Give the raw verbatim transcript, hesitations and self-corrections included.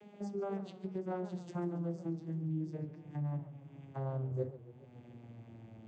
As much because I was just trying to listen to the music and um, the